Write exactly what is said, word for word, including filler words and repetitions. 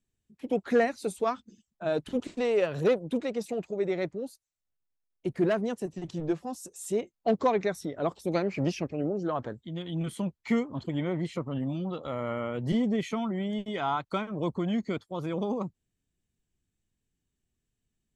plutôt clair ce soir, euh, toutes, les toutes les questions ont trouvé des réponses et que l'avenir de cette équipe de France, c'est encore éclairci. Alors qu'ils sont quand même vice-champions du monde, je le rappelle. Ils ne, ils ne sont que, entre guillemets, vice-champions du monde. Euh, Didier Deschamps, lui, a quand même reconnu que trois zéro…